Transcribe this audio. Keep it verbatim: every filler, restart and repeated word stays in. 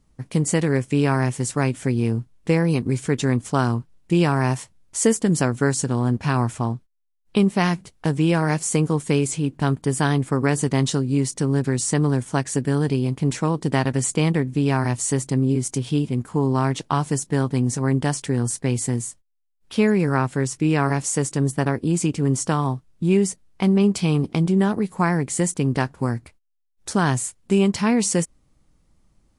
Consider if V R F is right for you. Variant refrigerant flow, V R F, systems are versatile and powerful. In fact, a V R F single-phase heat pump designed for residential use delivers similar flexibility and control to that of a standard V R F system used to heat and cool large office buildings or industrial spaces. Carrier offers V R F systems that are easy to install, use, and maintain and do not require existing ductwork. Plus, the entire system